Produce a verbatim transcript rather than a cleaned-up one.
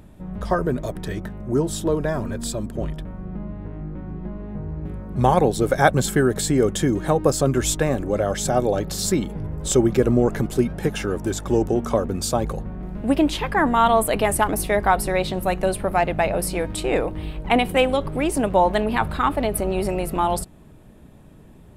Carbon uptake will slow down at some point. Models of atmospheric C O two help us understand what our satellites see, so we get a more complete picture of this global carbon cycle. We can check our models against atmospheric observations like those provided by O C O two, and if they look reasonable, then we have confidence in using these models.